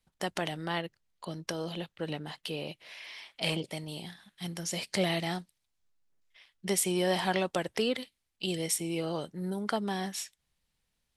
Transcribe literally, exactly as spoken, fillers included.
apta para amar con todos los problemas que él tenía. Entonces Clara decidió dejarlo partir y decidió nunca más